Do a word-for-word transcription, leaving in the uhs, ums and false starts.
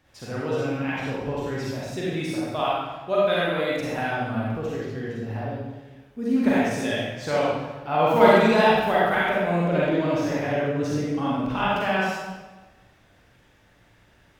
So there wasn't an actual post-race festivity, so I thought, what better way to have my post-race experience than to have it with you guys today. So uh, before I do that, before I crack that one open, I do want to say hi to everyone listening on the podcast.